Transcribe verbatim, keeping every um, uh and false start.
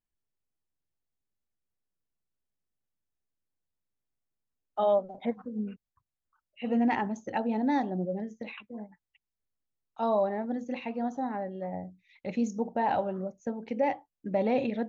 اه بحب بحب ان انا امثل قوي، يعني انا لما بنزل حاجه. اه انا لما بنزل حاجه مثلا على ال- الفيسبوك بقى او الواتساب وكده، بلاقي رد